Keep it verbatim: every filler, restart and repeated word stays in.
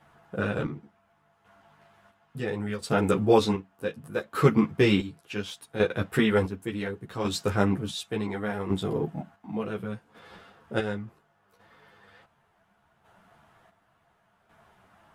um, yeah, in real time, that wasn't, that, that couldn't be just a, a pre-rendered video because the hand was spinning around or whatever. Um,